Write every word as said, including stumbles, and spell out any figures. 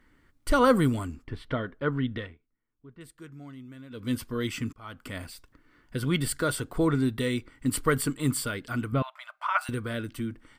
Tell everyone to start every day with this Good Morning Minute of Inspiration podcast, as we discuss a quote of the day and spread some insight on developing a positive attitude